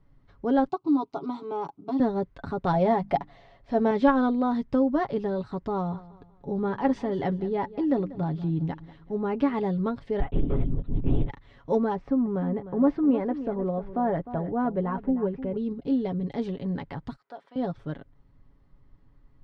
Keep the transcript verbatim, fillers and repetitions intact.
ولا تقنط مهما بلغت خطاياك، فما جعل الله التوبة إلا للخطاة، وما أرسل الأنبياء إلا للضالين، وما جعل المغفرة إلا للمحسنين، وما سمى وما سمي نفسه الغفار التواب العفو الكريم إلا من أجل إنك تخطئ فيغفر.